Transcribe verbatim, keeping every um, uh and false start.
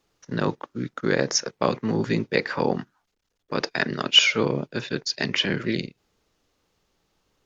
No regrets about moving back home, but I'm not sure if it's entirely